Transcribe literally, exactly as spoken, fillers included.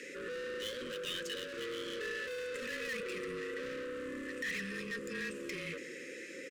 そんなバーチャだったの？来らないけど誰もいなくなって。